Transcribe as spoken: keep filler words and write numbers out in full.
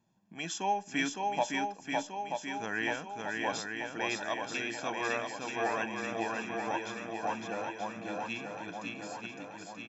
Miso filled career was played up several foreign media on guilty.